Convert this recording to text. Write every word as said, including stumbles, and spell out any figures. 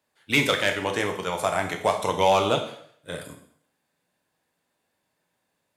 L'Inter che nel primo tempo poteva fare anche quattro gol, eh,